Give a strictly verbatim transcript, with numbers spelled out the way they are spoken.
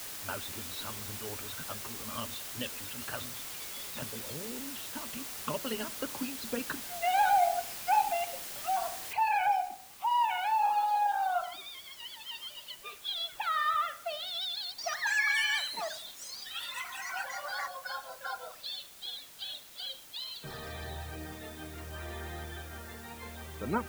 Mousekins, sons and daughters, uncles and aunts, nephews and cousins. And they all started gobbling up the Queen's bacon. No, stop it! Stop! Help! Help! Eat our feet! Gobble, gobble, gobble, eat, eat, eat, eat! The nut